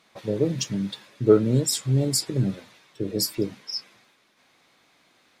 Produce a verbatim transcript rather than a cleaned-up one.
About the arrangement, Bernays remains ignorant to his feelings.